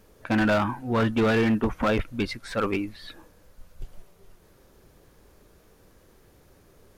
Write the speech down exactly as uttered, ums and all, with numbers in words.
Canada was divided into five basic surveys.